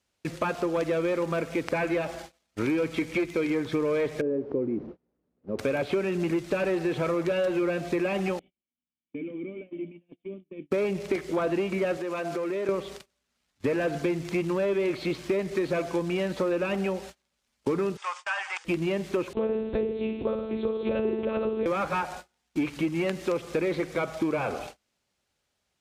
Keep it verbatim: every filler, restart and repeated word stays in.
el Pato, Guayabero, Marquetalia, Río Chiquito y el suroeste del Colima. En operaciones militares desarrolladas durante el año, se logró la eliminación de veinte cuadrillas de bandoleros de las veintinueve existentes al comienzo del año, con un total de quinientos cuarenta y cinco avisos de baja y quinientos trece capturados.